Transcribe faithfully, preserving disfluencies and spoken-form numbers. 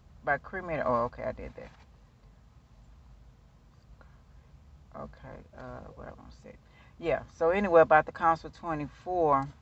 by cremated. Oh, okay, I did that. Okay, uh, what I want to say. Yeah, so anyway, about the Council twenty-four.